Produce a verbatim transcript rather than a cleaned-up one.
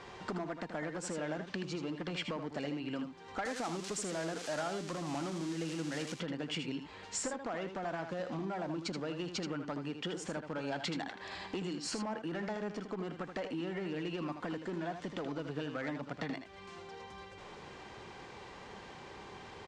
மாவட்ட கழக செயலாளர் டி ஜி வெங்கடேஷ் பாபு தலைமையிலும் கழக அமைப்பு செயலாளர் ராயபுரம் மனு முன்னிலையிலும் நடைபெற்ற நிகழ்ச்சியில் சிறப்பு அழைப்பாளராக முன்னாள் அமைச்சர் வைகை செல்வன் பங்கேற்று சிறப்புரையாற்றினார். இதில் சுமார் இரண்டாயிரத்திற்கும் மேற்பட்ட ஏழை எளிய மக்களுக்கு நலத்திட்ட உதவிகள் வழங்கப்பட்டன.